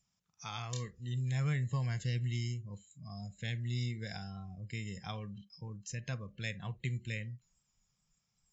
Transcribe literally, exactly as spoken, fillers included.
I would never inform my family of uh, family. Uh, okay, okay, I would I would set up a plan, outing plan.